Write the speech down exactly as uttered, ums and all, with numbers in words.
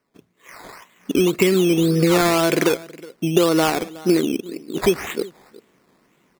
مئتين مليار دولار.